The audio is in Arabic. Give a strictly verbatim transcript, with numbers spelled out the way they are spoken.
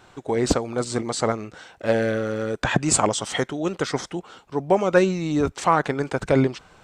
كويسه ومنزل مثلا آه، تحديث على صفحته وانت شفته، ربما ده يدفعك ان انت تكلم